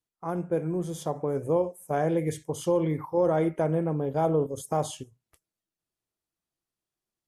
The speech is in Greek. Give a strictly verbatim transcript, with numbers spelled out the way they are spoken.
Αν περνούσες από εδώ, θα έλεγες πως όλη η χώρα ήταν ένα μεγάλο εργοστάσιο.